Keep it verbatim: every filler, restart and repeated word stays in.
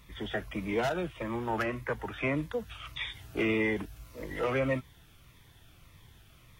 sus actividades en un noventa por ciento. Eh, obviamente